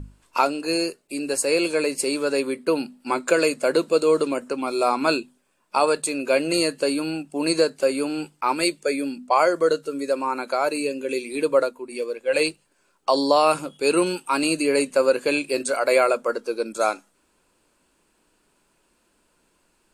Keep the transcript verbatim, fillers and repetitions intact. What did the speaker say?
அங்கு இந்த செயல்களை செய்வதை விட்டும் மக்களை தடுப்பதோடு மட்டுமல்லாமல் அவற்றின் கண்ணியத்தையும் புனிதத்தையும் அமைப்பையும் பாழ்படுத்தும் விதமான காரியங்களில் ஈடுபடக்கூடியவர்களை அல்லாஹ் பெரும் அநீதி இழைத்தவர்கள் என்று அடையாளப்படுத்துகின்றான்.